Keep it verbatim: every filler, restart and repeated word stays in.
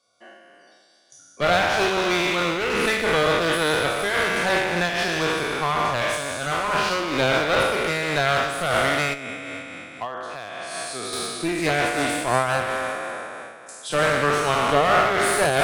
But actually, we really think about it, there's a fairly tight connection with the context, and I want to show you that. Let's begin now just by reading our text. So Ecclesiastes five, starting in verse one. God yourself